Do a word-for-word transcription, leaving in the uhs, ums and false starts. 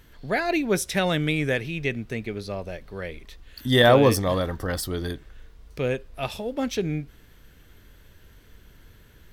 Rowdy was telling me that he didn't think it was all that great. Yeah, but, I wasn't all that impressed with it. But a whole bunch of